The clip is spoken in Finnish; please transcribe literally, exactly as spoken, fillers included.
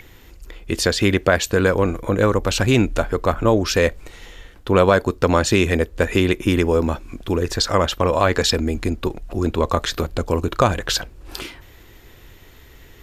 Itse asiassa hiilipäästöille on, on Euroopassa hinta, joka nousee, tulee vaikuttamaan siihen, että hiili, hiilivoima tulee itse asiassa alas paljon aikaisemminkin tu, kuin tuo kaksituhattakolmekymmentäkahdeksan.